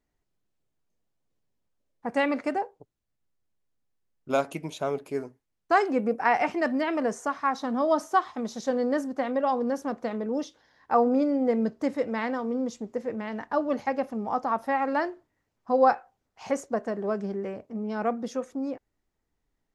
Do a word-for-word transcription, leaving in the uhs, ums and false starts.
هتعمل كده؟ لا اكيد مش هعمل كده. طيب يبقى احنا بنعمل الصح عشان هو الصح، مش عشان الناس بتعمله او الناس ما بتعملوش، او مين متفق معانا او مين مش متفق معانا. اول حاجة في المقاطعة فعلا هو حسبة لوجه الله، ان يا رب شوفني